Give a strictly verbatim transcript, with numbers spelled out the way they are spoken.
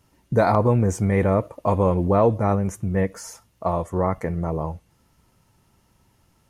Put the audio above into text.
The album is made up of a well-balanced mix of rock and mellow.